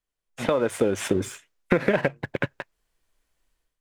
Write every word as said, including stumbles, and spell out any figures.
そうですそうですそうです。